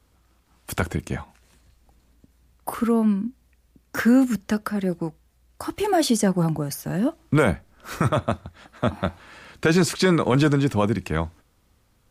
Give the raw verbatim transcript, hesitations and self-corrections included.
부탁드릴게요. 그럼 그 부탁하려고 커피 마시자고 한 거였어요? 네. 대신 숙제는 언제든지 도와드릴게요.